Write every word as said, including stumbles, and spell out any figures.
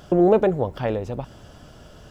มึงไม่เป็นห่วงใครเลยใช่ปะ